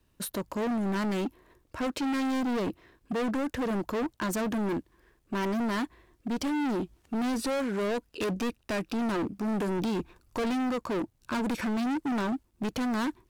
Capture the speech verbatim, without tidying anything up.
खस्थ'खौ नुनानै फावथिनायारियै बौद्ध धोरोमखौ आजावदोंमोन मानोना बिथांनि मेजर रक एडिक्ट थार्टिन आव बुंदों दि कलिंगखौ आवग्रिखांनायनि उनाव बिथाङा